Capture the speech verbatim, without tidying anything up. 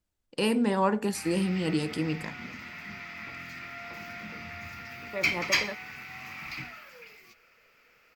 Es mejor que estudies ingeniería química. Pero fíjate que